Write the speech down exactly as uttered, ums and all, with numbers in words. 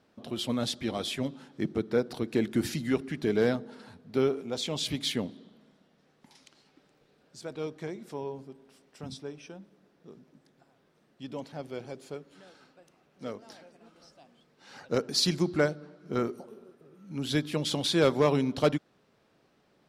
entre son inspiration et peut-être quelques figures tutélaires de la science-fiction. Is that okay for the translation? You don't have a headphone? No. Euh, s'il vous plaît, euh, nous étions censés avoir une traduction.